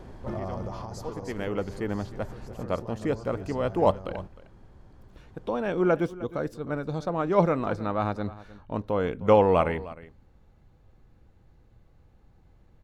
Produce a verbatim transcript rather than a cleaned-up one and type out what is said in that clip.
Positiivinen yllätys siinä mielessä, että se on tarttunut sijoittajalle kivoja tuottoja. Ja toinen yllätys, joka itse asiassa menee tuohon samaan johdannaisena vähän sen, on toi dollari.